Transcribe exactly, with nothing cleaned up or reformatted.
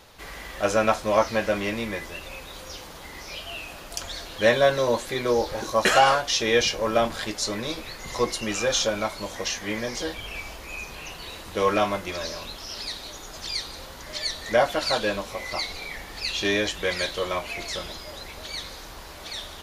אז אנחנו רק מדמיינים את זה. ואין לנו אפילו הוכחה שיש עולם חיצוני, חוץ מזה שאנחנו חושבים את זה בעולם הדמיון. לאף אחד אין הוכחה שיש באמת עולם חיצוני.